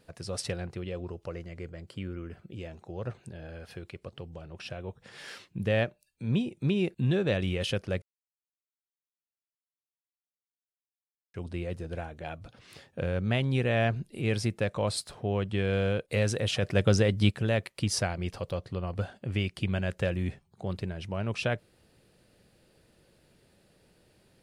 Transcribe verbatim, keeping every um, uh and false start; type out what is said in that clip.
Hát ez azt jelenti, hogy Európa lényegében kiürül ilyenkor, főképp a top bajnokságok. De mi, mi növeli esetleg jogdíj egyre drágább? Mennyire érzitek azt, hogy ez esetleg az egyik legkiszámíthatatlanabb végkimenetelű kontinens bajnokság?